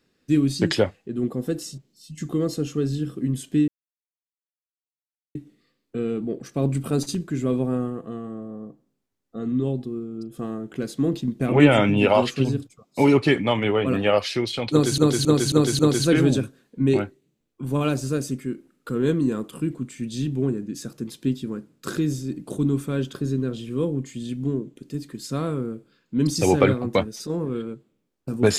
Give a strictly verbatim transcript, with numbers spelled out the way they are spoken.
D aussi. C'est clair. Et donc en fait, si, si tu commences à choisir une spé, euh, bon, je pars du principe que je vais avoir un, un, un ordre, enfin un classement qui me permet oui, de, un de hiérarchie. choisir. Tu vois. Oui, ok, non mais ouais, voilà. Une hiérarchie aussi entre non, tes spé, c'est ça que je veux dire. Mais ouais. Voilà, c'est ça, c'est que quand même, il y a un truc où tu dis, bon, il y a des, certaines spé qui vont être très chronophages, très énergivores, où tu dis, bon, peut-être que ça, euh, même si ça, ça a l'air intéressant, euh, ça vaut bah, pas